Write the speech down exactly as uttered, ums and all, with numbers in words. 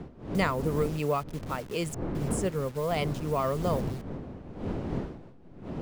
Now the room you occupy is considerable and you are alone.